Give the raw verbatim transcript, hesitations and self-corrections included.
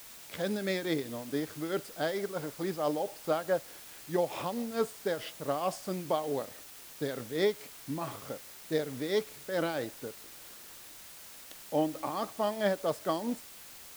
kennen wir ihn. Und ich würde es eigentlich ein bisschen salopp sagen, Johannes der Straßenbauer, der Wegmacher, der Wegbereiter. Und angefangen hat das Ganze